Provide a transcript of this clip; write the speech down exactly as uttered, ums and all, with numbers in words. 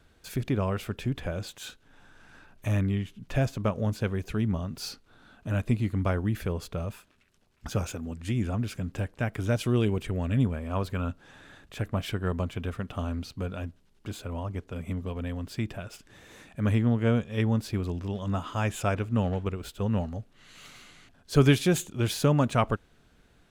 It's fifty dollars for two tests, and you test about once every three months. And I think you can buy refill stuff. So I said, well, geez, I'm just going to check that because that's really what you want anyway. I was going to check my sugar a bunch of different times, but I just said, well, I'll get the hemoglobin A one C test. And my hemoglobin A one C was a little on the high side of normal, but it was still normal. So there's just, there's so much opportunity.